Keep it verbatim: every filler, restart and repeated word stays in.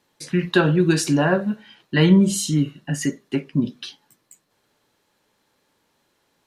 Un sculpteur yougoslave l'a initié à cette technique.